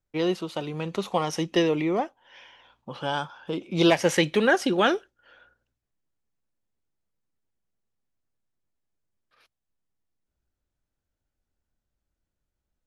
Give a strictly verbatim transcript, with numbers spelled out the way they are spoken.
de sus alimentos con aceite de oliva. O sea, ¿y y las aceitunas igual?